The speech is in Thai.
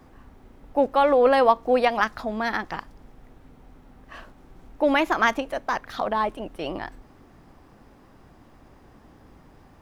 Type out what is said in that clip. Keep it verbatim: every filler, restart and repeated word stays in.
กูก็รู้เลยว่ากูยังรักเขามากอะกูไม่สามารถที่จะตัดเขาได้จริงๆอะ